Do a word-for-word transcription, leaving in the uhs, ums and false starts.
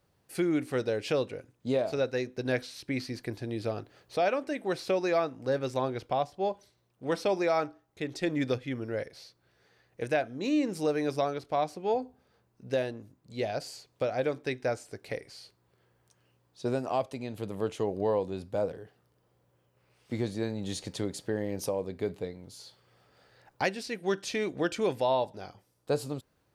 food for their children. Yeah. So that they the next species continues on. So I don't think we're solely on live as long as possible. We're solely on continue the human race. If that means living as long as possible, then yes, but I don't think that's the case. So then opting in for the virtual world is better. Because then you just get to experience all the good things. I just think we're too we're too evolved now. That's what I'm